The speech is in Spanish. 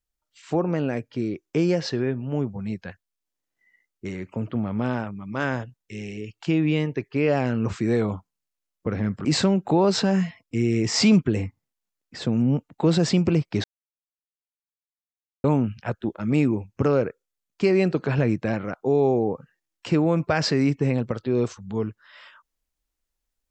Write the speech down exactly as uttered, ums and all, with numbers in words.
forma en la que ella se ve muy bonita. Eh, con tu mamá, mamá, eh, qué bien te quedan los fideos, por ejemplo. Y son cosas eh, simples, son cosas simples que son a tu amigo, brother, qué bien tocas la guitarra, o qué buen pase diste en el partido de fútbol,